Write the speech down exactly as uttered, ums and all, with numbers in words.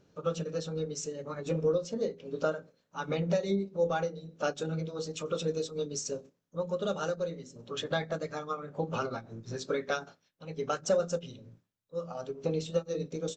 ছোট ছেলেদের সঙ্গে মিশে, এবং একজন বড় ছেলে কিন্তু তার মেন্টালি ও বাড়েনি, তার জন্য কিন্তু সে ছোট ছেলেদের সঙ্গে মিশছে এবং কতটা ভালো করে মিশে। তো সেটা একটা দেখা আমার মানে খুব ভালো লাগে, বিশেষ করে একটা মানে কি বাচ্চা বাচ্চা ফিল্ম। তো তুমি তো নিশ্চয়ই জানতে ঋত্বিক রোশন